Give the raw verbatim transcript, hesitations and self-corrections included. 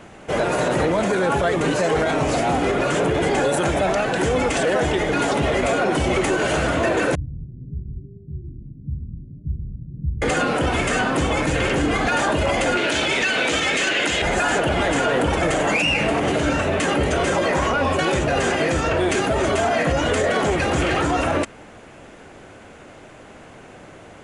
The ones that are fighting for ten rounds. Those are the ten rounds?